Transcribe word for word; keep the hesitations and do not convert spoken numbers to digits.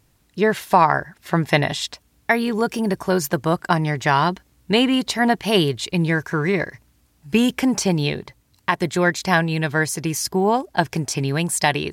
You're far from finished. Are you looking to close the book on your job? Maybe turn a page in your career? Be continued at the Georgetown University School of Continuing Studies.